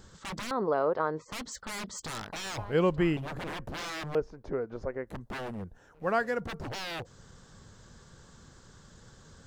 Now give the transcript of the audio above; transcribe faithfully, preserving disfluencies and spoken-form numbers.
For download on Subscribestar. Oh, it'll be, you can hit play and listen to it just like a companion. We're not going to put the whole